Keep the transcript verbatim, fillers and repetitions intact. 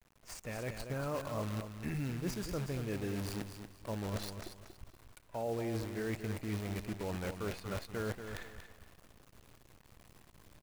statics now. Um, this is something that is almost always very confusing to people in their first semester.